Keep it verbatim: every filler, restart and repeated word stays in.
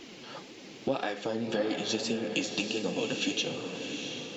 What I find very interesting is thinking about the future.